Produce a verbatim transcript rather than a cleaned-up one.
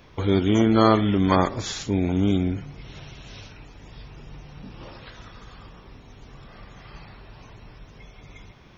الطاهرين المعصومين